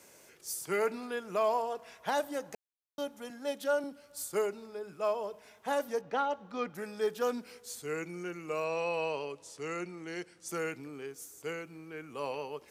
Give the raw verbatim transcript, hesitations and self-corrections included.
Certainly, Lord, have you got good religion? Certainly, Lord, have you got good religion? Certainly, Lord, certainly, certainly, certainly, Lord.